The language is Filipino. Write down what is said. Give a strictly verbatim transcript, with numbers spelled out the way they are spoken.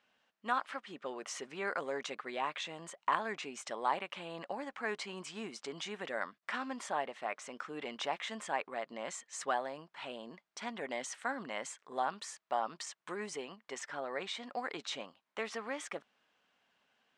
Not for people with severe allergic reactions, allergies to lidocaine, or the proteins used in Juvederm. Common side effects include injection site redness, swelling, pain, tenderness, firmness, lumps, bumps, bruising, discoloration, or itching. There's a risk of